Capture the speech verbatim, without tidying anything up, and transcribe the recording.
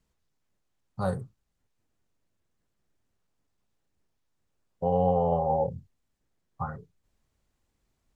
はい。おー、はい。